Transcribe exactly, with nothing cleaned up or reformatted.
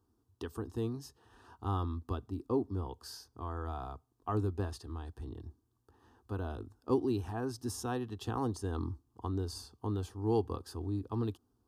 different things. Um, but the oat milks are uh, are the best in my opinion. But uh, Oatly has decided to challenge them on this on this rule book. So we I'm gonna